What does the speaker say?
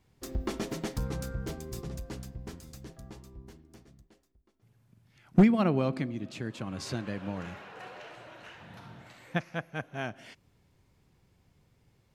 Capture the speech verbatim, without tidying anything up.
We want to welcome you to church on a Sunday morning.